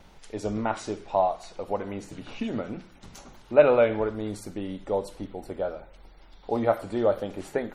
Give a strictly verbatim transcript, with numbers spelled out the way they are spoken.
is a massive part of what it means to be human, let alone what it means to be God's people together. All you have to do, I think, is think